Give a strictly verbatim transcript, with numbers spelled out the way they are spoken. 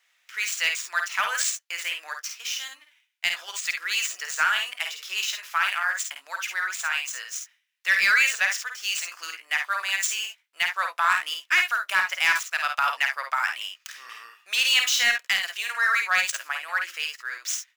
Priestess Mortellus is a mortician and holds degrees in design, education, fine arts, and mortuary sciences. Their areas of expertise include necromancy, necrobotany, I forgot to ask them about necrobotany, mm-hmm. mediumship, and the funerary rites of minority faith groups.